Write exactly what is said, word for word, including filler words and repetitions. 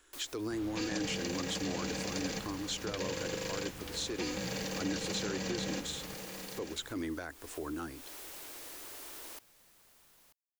The Langmore mansion once more to find that Tom Ostrello had departed for the city on necessary business, but was coming back before night.